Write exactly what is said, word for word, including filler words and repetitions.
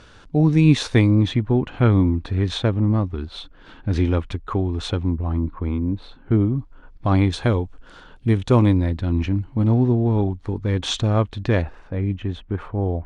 All these things he brought home to his seven mothers, as he loved to call the seven blind queens, who, by his help, lived on in their dungeon when all the world thought they had starved to death ages before.